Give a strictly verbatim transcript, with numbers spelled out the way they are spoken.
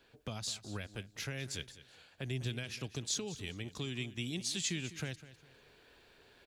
Bus Rapid Transit, an international consortium including the Institute of Transport